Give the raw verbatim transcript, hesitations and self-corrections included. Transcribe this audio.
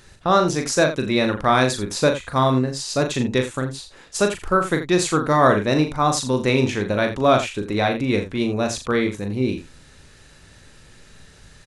Hans accepted the enterprise with such calmness, such indifference, such perfect disregard of any possible danger that I blushed at the idea of being less brave than he.